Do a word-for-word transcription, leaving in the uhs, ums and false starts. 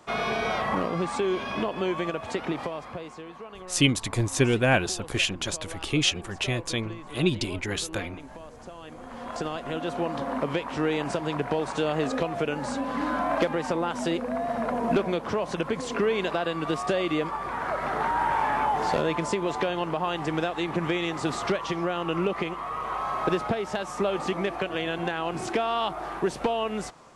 Well, Hsu not moving at a particularly fast pace here. He's running seems to consider that a sufficient justification for chancing any dangerous thing. Tonight he'll just want a victory and something to bolster his confidence. Gebre Selassie looking across at a big screen at that end of the stadium, so they can see what's going on behind him without the inconvenience of stretching round and looking. But his pace has slowed significantly now, and Scar responds.